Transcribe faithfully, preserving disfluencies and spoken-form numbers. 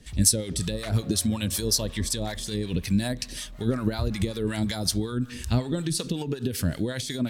And so today, I hope this morning feels like you're still actually able to connect. We're going to rally together around God's word. Uh, we're going to do something a little bit different. We're actually going